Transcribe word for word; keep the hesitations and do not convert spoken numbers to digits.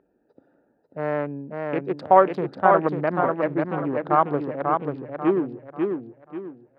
And, and it, it's hard to kind of remember everything you accomplish, accomplish, do, do, do.